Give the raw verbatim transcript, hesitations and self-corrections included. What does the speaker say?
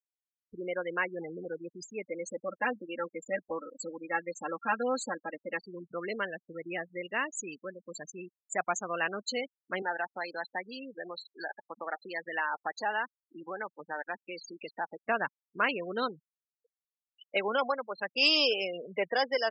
primero de mayo en el número diecisiete en ese portal, tuvieron que ser por seguridad desalojados, al parecer ha sido un problema en las tuberías del gas y bueno, pues así se ha pasado la noche. May Madrazo ha ido hasta allí, vemos las fotografías de la fachada y bueno, pues la verdad es que sí que está afectada. May, Egunon. Eh, bueno, bueno, pues aquí, eh, detrás de las